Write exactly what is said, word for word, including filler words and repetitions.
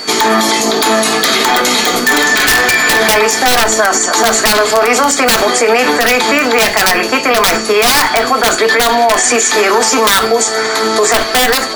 Καλησπέρα σας. Σας καλωσορίζω στην αποψινή τρίτη διακαναλική τηλεμαχία, έχοντας δίπλα μου ως ισχυρούς συμμάχους τους εκπαίδευτους